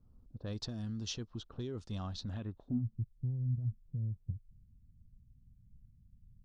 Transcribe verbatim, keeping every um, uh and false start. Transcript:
At eight a m the ship was clear of the ice and headed south with fore and aft sail set.